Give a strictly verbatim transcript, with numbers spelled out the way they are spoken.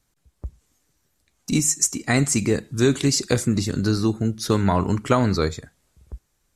Dies ist die einzige wirklich öffentliche Untersuchung zur Maul- und Klauenseuche.